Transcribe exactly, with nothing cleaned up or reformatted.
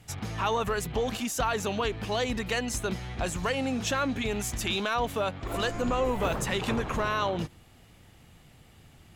However, its bulky size and weight played against them as reigning champions Team Alpha flipped them over, taking the crown.